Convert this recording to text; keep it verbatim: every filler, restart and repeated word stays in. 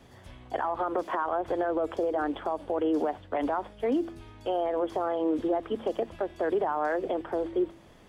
at Alhambra Palace, and they're located on twelve forty West Randolph Street. And we're selling V I P tickets for thirty dollars, and proceeds